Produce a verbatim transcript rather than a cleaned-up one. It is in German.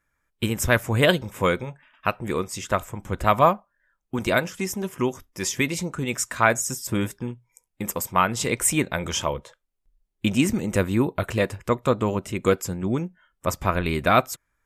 In den zwei vorherigen Folgen hatten wir uns die Schlacht von Poltawa und die anschließende Flucht des schwedischen Königs Karls des Zwölften ins osmanische Exil angeschaut. In diesem Interview erklärt Doktor Dorothee Götze nun, was parallel dazu